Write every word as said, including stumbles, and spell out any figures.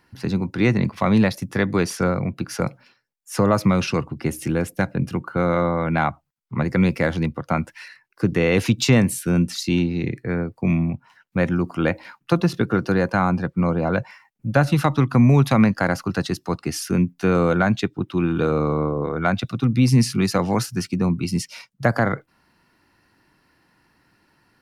să zicem, cu prietenii, cu familia, știi, trebuie să un pic să, să o las mai ușor cu chestiile astea, pentru că, na, adică nu e chiar așa de important cât de eficient sunt și uh, cum merg lucrurile. Tot despre călătoria ta antreprenorială, dat fiind faptul că mulți oameni care ascultă acest podcast sunt uh, la începutul, uh, la începutul business-ului sau vor să deschidă un business, dacă ar